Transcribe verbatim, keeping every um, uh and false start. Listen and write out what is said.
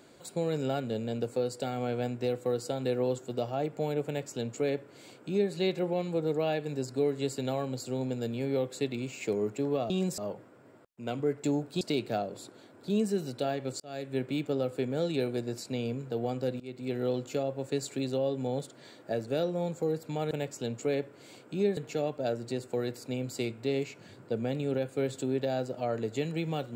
Once more in London, and the first time I went there for a Sunday roast was the high point of an excellent trip. Years later, one would arrive in this gorgeous, enormous room in the New York City, sure to wow. Keen's. Number two, Keen's Steakhouse. Keen's is the type of site where people are familiar with its name. The one hundred thirty-eight-year-old shop of history is almost as well known for its modern and excellent trip. Here's a shop as it is for its namesake dish. The menu refers to it as our legendary mutton.